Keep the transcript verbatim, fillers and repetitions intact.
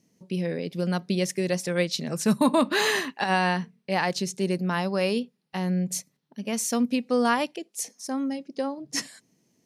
be her. It will not be as good as the original. So uh, yeah, I just did it my way. And I guess some people like it, some maybe don't.